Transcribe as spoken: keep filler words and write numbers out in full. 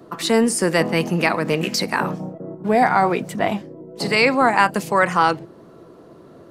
options so that they can get where they need to go. Where are we today? Today we're at the Ford Hub.